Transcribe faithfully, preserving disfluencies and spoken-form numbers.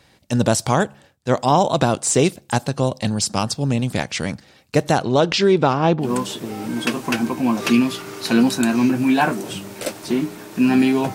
And the best part? They're all about safe, ethical, and responsible manufacturing. Get that luxury vibe. Nosotros, por ejemplo, como latinos, solemos tener nombres muy largos, ¿sí? Un amigo